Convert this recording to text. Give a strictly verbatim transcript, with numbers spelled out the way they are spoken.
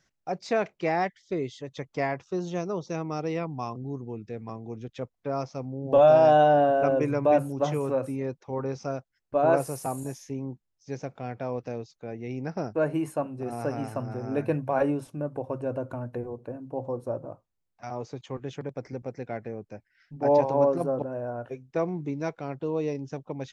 अच्छा कैटफिश, अच्छा कैटफिश जो है ना उसे हमारे यहाँ मांगूर बोलते हैं। मांगूर जो चपटा सा मुंह होता है, लंबी बस लंबी बस मूछें बस होती बस है, थोड़े सा थोड़ा सा सामने बस सींग जैसा कांटा होता है उसका, यही ना? हाँ सही समझे, सही हाँ हाँ समझे, हाँ। लेकिन भाई उसमें बहुत ज्यादा कांटे होते हैं, बहुत ज्यादा। हाँ उससे छोटे छोटे पतले पतले कांटे होते हैं। अच्छा तो बहुत मतलब ब- ज्यादा यार। एकदम बिना कांटे हुआ या इन सब का